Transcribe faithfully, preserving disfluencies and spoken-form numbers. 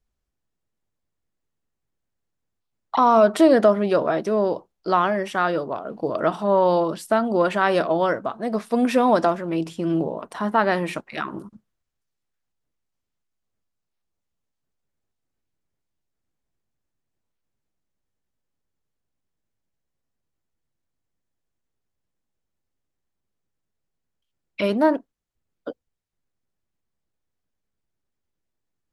哦，这个倒是有哎，就狼人杀有玩儿过，然后三国杀也偶尔吧。那个风声我倒是没听过，它大概是什么样的？哎，那